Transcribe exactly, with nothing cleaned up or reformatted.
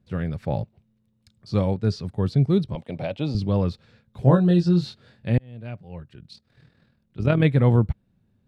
during the fall. So this, of course, includes pumpkin patches as well as corn mazes and apple orchards. Does that make it over?